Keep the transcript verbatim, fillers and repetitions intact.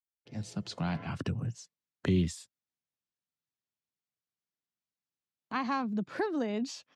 and subscribe afterwards. Peace. I have the privilege